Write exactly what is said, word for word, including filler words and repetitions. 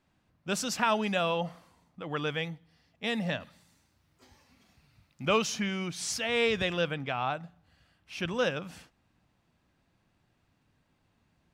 This is how we know that we're living in him. Those who say they live in God should live